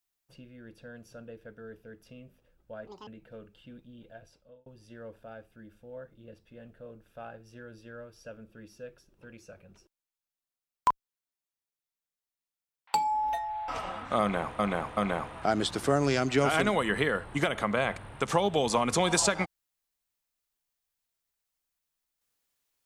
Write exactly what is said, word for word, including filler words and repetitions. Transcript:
T V returns Sunday, February thirteenth. Y twenty code Q E S O zero five three four. E S P N code five zero zero seven three six. thirty seconds. Oh no, oh no, oh no. Hi, Mister Fernley, I'm Joe. I, I know why you're here. You gotta come back. The Pro Bowl's on. It's only the second.